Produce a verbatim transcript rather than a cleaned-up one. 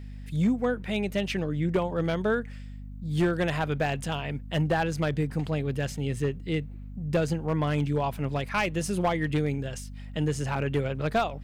If you weren't paying attention or you don't remember, you're going to have a bad time. And that is my big complaint with Destiny, is it it doesn't remind you often of like, hi, this is why you're doing this, and this is how to do it. Like, oh,